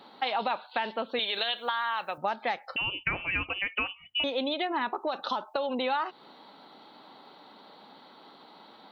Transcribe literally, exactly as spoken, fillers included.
ไอเอาแบบแฟนตาซีเลิศล่าแบบว่าแดร็กมีไอ้นี้ด้วยไหมประกวดคอสตูมดีวะ